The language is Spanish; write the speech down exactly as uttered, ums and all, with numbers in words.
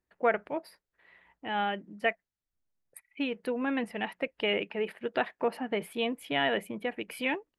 cuerpos, ah, ya sí, tú me mencionaste que que disfrutas cosas de ciencia, de ciencia ficción.